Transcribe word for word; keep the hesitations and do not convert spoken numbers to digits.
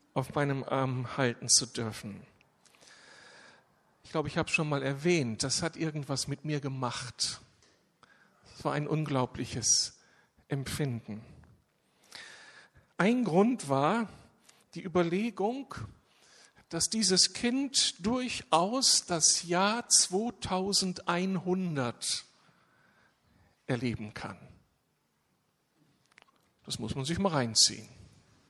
auf meinem Arm halten zu dürfen. Ich glaube, ich habe schon mal erwähnt, das hat irgendwas mit mir gemacht. Es war ein unglaubliches Empfinden. Ein Grund war die Überlegung, dass dieses Kind durchaus das Jahr zweitausendeinhundert erleben kann. Das muss man sich mal reinziehen.